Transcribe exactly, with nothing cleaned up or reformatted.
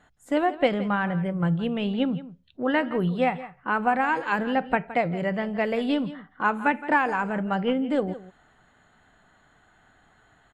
சிவபெருமானது மகிமையும் உலகுய்ய அவரால் அருளப்பட்ட விரதங்களையும் அவற்றால் அவர் மகிழ்ந்து